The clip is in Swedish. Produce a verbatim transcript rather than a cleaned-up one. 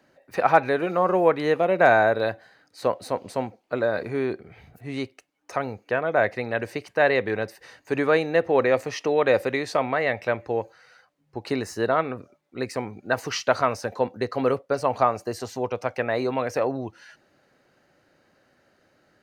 Hade du någon rådgivare där som, som, som eller hur, hur gick tankarna där kring när du fick det här erbjudandet? För du var inne på det, jag förstår det, för det är ju samma egentligen på, på killsidan. Liksom, när första chansen kom, det kommer upp en sån chans, det är så svårt att tacka nej och många säger oh,